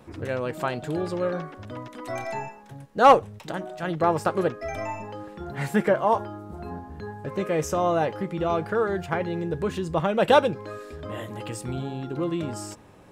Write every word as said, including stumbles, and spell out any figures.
We gotta like find tools or whatever. No! John, Johnny Bravo, stop moving! I think I oh I think I saw that creepy dog Courage hiding in the bushes behind my cabin! Man, that gives me the willies.